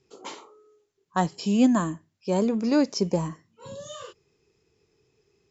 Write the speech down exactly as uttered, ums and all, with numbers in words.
афина я люблю тебя